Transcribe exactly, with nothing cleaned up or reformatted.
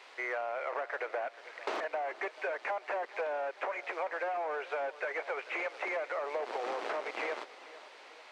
Uh, a record of that. And uh, good uh, contact uh, twenty-two hundred hours, uh, I guess that was G M T or local, or probably G M T.